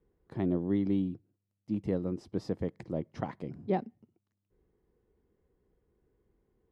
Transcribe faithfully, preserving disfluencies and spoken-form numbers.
kind of really detailed and specific like tracking. Yeah.